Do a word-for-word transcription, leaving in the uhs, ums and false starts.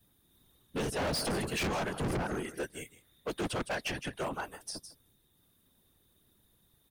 بهتر از تویی که شوهرتو فراری دادی با دوتا بچه تو دامنت.